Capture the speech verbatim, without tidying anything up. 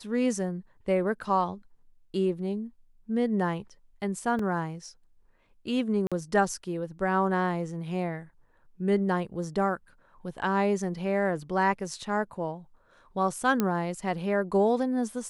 reason they were called evening, midnight, and sunrise. Evening was dusky with brown eyes and hair. Midnight was dark with eyes and hair as black as charcoal, while sunrise had hair golden as the